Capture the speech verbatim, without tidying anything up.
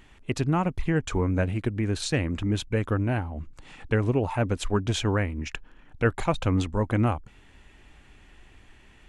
It did not appear to him that he could be the same to Miss Baker now. Their little habits were disarranged, their customs broken up.